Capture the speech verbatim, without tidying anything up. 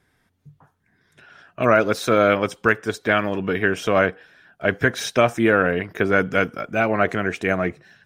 All right, let's uh, let's break this down a little bit here. So I, I picked Stuff E R A because that, that that one I can understand. Like